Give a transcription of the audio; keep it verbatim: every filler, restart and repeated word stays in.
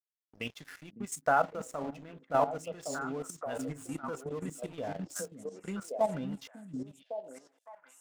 Identifica o estado da saúde mental das pessoas nas visitas domiciliares, principalmente